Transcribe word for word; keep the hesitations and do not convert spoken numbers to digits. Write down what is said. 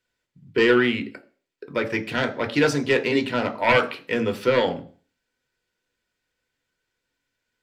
very like they kind of like he doesn't get any kind of arc in the film.